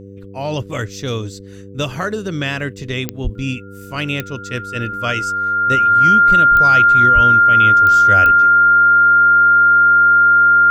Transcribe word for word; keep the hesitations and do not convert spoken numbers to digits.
all of our shows. The heart of the matter today will be financial tips and advice that you can apply to your own financial strategy.